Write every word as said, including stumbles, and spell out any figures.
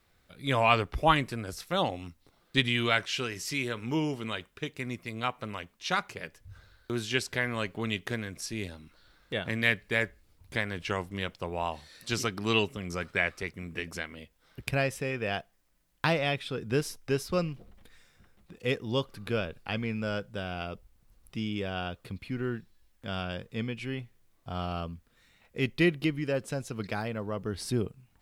you know, other point in this film did you actually see him move and, like, pick anything up and, like, chuck it. It was just kind of like when you couldn't see him. Yeah. And that, that kind of drove me up the wall. Just, like, little things like that taking digs at me. Can I say that I actually, this this one, it looked good. I mean, the, the, the uh, computer uh, imagery, um, it did give you that sense of a guy in a rubber suit.